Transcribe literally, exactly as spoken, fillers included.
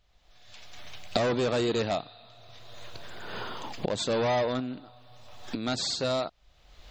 أو بغيرها، وسواء مس